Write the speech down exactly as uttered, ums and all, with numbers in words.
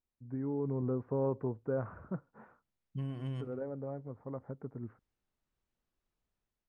ديون والاقساط وبتاع. امم. تبقى دايما دماغك مسحولة في حتة الف...